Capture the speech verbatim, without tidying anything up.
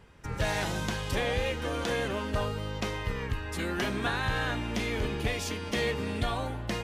Down, take a little note to remind you in case you didn't know.